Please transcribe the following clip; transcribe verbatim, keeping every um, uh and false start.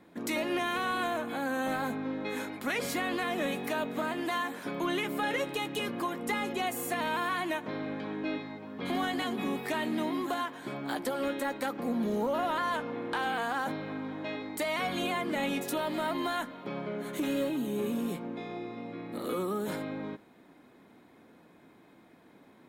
tena. Pressure nayo ikapanda, ulifariki akikutaja sana. Mwanangu Kanumba atolotaka kumuoa, ah, tayari anaitwa mama. Yeah, yeah, yeah. Oh.